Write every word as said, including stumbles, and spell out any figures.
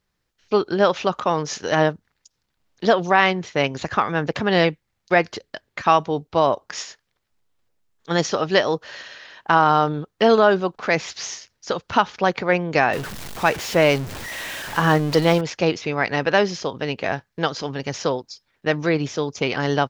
Fl- little flocons, uh, little round things. I can't remember. They come in a red cardboard box, and they're sort of little, um, little oval crisps, sort of puffed like a Ringo, quite thin. And the name escapes me right now, but those are salt vinegar, not salt vinegar, salt. They're really salty. I love